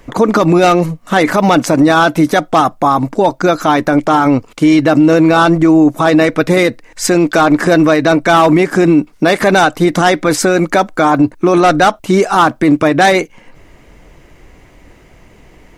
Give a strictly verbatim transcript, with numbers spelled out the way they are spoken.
คนเข้าเมืองให้คำมั่นสัญญาที่จะปราบปรามพวกเครือข่ายต่างๆที่ดำเนินงานอยู่ภายในประเทศซึ่งการเคลื่อนไหวดังกล่าวมีขึ้นในขณะที่ไทยเผชิญกับการลดระดับที่อาจเป็นไปได้